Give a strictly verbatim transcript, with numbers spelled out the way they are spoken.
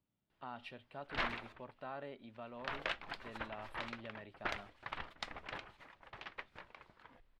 ha cercato di riportare i valori della famiglia americana.